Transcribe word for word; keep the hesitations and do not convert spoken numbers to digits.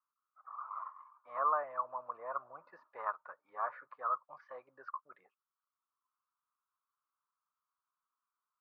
Ela é uma mulher muito esperta e acho que ela consegue descobrir.